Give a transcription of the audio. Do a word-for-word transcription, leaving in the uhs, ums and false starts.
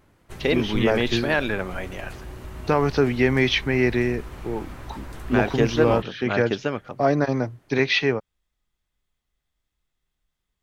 Şey mi bu, yeme içme yerleri mi aynı yerde? Tabii tabii, yeme içme yeri, o lokumcular, şeker. Merkezde mi kalıyor? Aynen aynen. Direkt şey var.